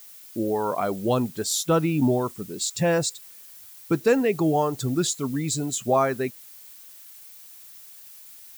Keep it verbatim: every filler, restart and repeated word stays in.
or I wanted to study more for this test. But then they go on to list the reasons why they